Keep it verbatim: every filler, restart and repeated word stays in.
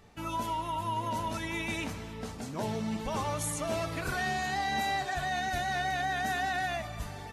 Lui non posso credere.